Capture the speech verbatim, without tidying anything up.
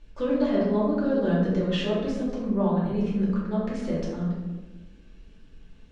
Clorinda had long ago learned that there was sure to be something wrong in anything that could not be said to Anne.